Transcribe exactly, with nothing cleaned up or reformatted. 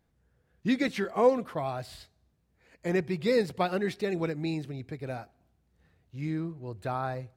You get your own cross, and it begins by understanding what it means when you pick it up. You will die